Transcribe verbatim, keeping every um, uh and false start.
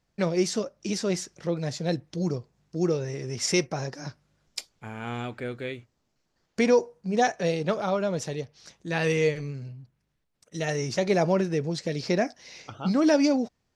No, eso, eso es rock nacional puro, puro de, de cepa de acá. Ah, ok, ok. Pero, mira, no, ahora me salía. La de, mm, la de Ya que el amor de música ligera, Ajá. no la había buscado